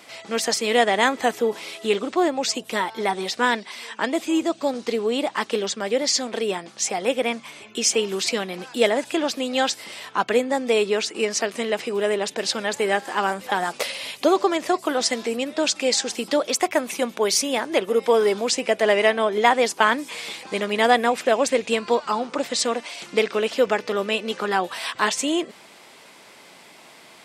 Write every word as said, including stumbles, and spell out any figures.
Nuestra Señora de Aránzazu y el grupo de música La Desván han decidido contribuir a que los mayores sonrían, se alegren y se ilusionen, y a la vez que los niños aprendan de ellos y ensalcen la figura de las personas de edad avanzada. Todo comenzó con los sentimientos que suscitó esta canción poesía del grupo de música talaverano La Desván, denominada Náufragos del Tiempo, a un profesor del Colegio Bartolomé Nicolau. Así